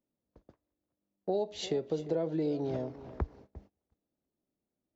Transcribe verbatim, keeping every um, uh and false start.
Общее поздравление